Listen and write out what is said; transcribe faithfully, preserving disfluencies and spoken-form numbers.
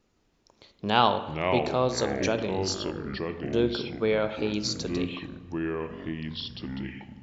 Now, now because of dragons, because of dragons look where he is today. Look where he is today.